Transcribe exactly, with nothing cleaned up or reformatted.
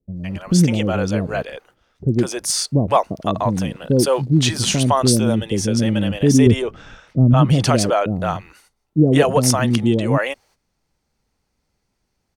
and I was thinking about it as I read it. Because it's, well, well I'll, I'll tell you in a minute. So Jesus responds to them and he says, Amen, amen, I say to you. Um, he talks about, um, yeah, what sign can you do? Our